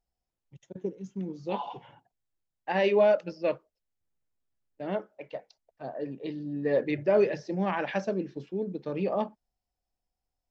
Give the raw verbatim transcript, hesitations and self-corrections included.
مش فاكر اسمه بالظبط. ايوه بالظبط. تمام. ك- ال... ال... بيبداوا يقسموها على حسب الفصول بطريقه